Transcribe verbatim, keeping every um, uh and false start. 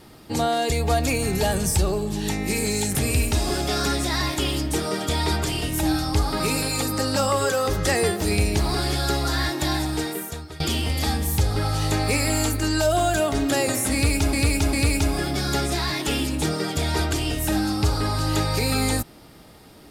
Marijuana so easy. He's the Lord of David. He's the Lord of mercy.